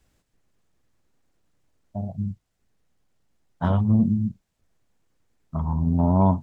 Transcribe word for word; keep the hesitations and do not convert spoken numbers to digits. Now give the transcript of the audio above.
อ๋ออ๋ออ๋อ